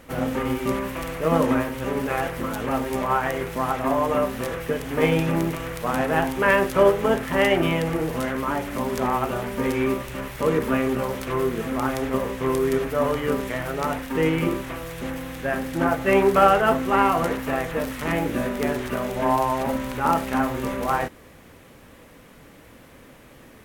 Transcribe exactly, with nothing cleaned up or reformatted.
The ransom that my loving wife brought all of this could mean. Why, that man's coat was hanging where my coat ought to be. So you blame go through, you blind go through, you know you cannot see. That's nothing but a flour sack that hangs against the wall. Now tell me why.